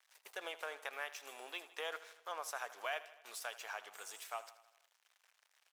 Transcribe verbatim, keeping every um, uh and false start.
e também pela internet no mundo inteiro, na nossa rádio web, no site Rádio Brasil de Fato.